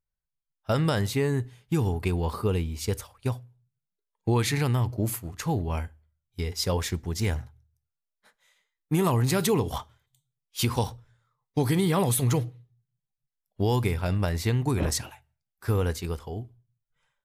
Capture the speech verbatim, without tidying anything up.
韩半仙又给我喝了一些草药，我身上那股腐臭味也消失不见了。您老人家救了我，以后我给您养老送终。我给韩半仙跪了下来，磕了几个头。